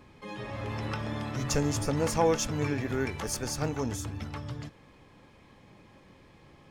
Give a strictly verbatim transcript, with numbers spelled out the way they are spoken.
이천이십삼 년 사월 십육일 일요일 에스비에스 한국어 뉴스입니다.